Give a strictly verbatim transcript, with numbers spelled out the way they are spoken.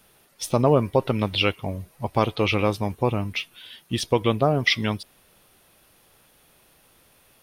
"Stanąłem potem nad rzeką, oparty o żelazną poręcz, i spoglądałem w szumiące